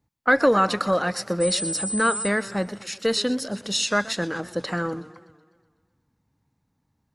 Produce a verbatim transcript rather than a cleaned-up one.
Archaeological excavations have not verified the traditions of destruction of the town.